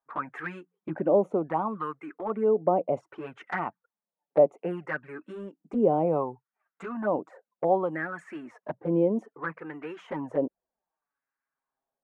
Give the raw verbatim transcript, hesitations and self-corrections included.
Point three, you can also download the Audio by S P H app. That's A W E D I O. Do note, all analyses, opinions, recommendations, and